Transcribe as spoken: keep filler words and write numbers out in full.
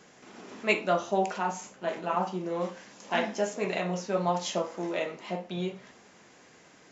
make the whole class like laugh you know like just make the atmosphere more cheerful and happy